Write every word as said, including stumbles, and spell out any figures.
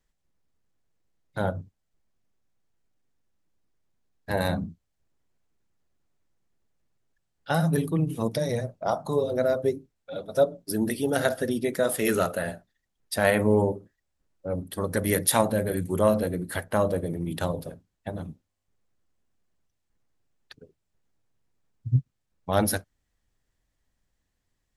हाँ हाँ हाँ, बिल्कुल होता है यार। आपको अगर आप एक अ, मतलब जिंदगी में हर तरीके का फेज आता है। चाहे वो अ, थोड़ा कभी अच्छा होता है, कभी बुरा होता है, कभी खट्टा होता है, कभी मीठा होता है है ना। मान सकते।